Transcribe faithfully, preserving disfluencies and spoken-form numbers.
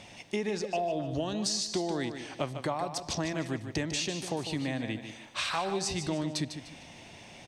It is all one story of God's plan of redemption for humanity. How is he going to